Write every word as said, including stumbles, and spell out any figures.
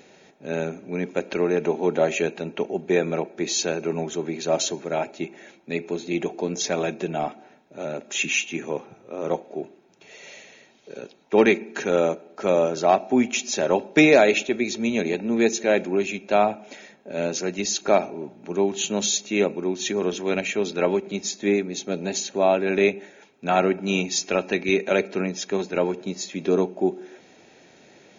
Unipetrol je dohoda, že tento objem ropy se do nouzových zásob vrátí nejpozději do konce ledna příštího roku. Tolik k zápůjčce ropy a ještě bych zmínil jednu věc, která je důležitá z hlediska budoucnosti a budoucího rozvoje našeho zdravotnictví. My jsme dnes schválili Národní strategii elektronického zdravotnictví do roku